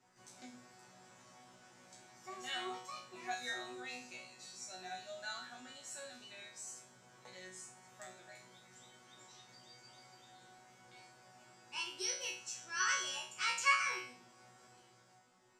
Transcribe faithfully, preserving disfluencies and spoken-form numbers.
Now, you have your own ring gauge, so now you'll know how many centimeters it is from the ring. And you can try it at home.